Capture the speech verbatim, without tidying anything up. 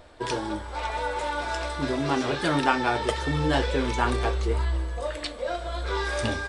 눈만 어쩌는 당 같지, 겁날 줄 당 같지.